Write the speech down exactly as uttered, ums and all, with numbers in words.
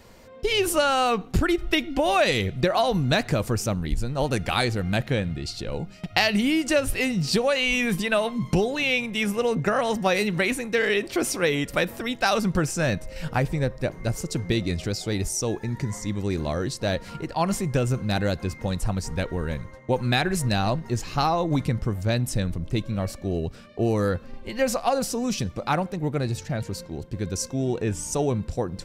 He's a pretty thick boy. They're all mecha for some reason. All the guys are mecha in this show. And he just enjoys, you know, bullying these little girls by raising their interest rate by three thousand percent. I think that, that that's such a big interest rate. It's so inconceivably large that it honestly doesn't matter at this point how much debt we're in. What matters now is how we can prevent him from taking our school, or there's other solutions, but I don't think we're going to just transfer schools because the school is so important